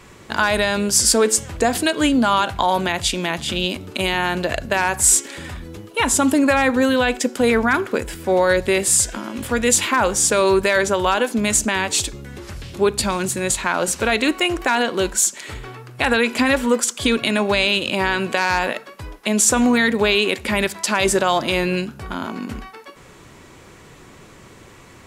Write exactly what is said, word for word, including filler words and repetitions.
items, so it's definitely not all matchy-matchy, and that's yeah something that I really like to play around with for this um, for this house. So there's a lot of mismatched wood tones in this house, but I do think that it looks yeah that it kind of looks cute in a way, and that in some weird way it kind of ties it all in. Um,